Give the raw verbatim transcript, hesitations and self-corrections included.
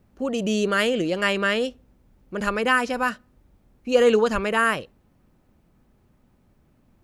พูดดีๆไหมหรือยังไงไหมมันทำไม่ได้ใช่ปะพี่จะได้รู้ว่าทำไม่ได้